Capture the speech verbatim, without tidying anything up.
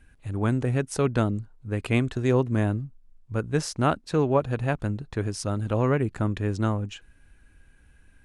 And when they had so done, they came to the old man, but this not till what had happened to his son had already come to his knowledge.